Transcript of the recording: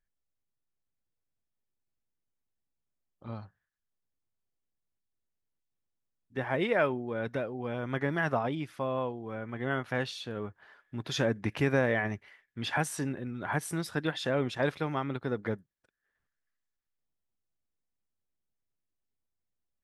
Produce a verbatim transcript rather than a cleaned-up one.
اه، دي حقيقة. وده ومجاميع ضعيفة، ومجاميع ما فيهاش متوشة قد كده يعني. مش حاسس ان إن- حاسس النسخة دي وحشة قوي. مش عارف ليه هم عملوا كده بجد.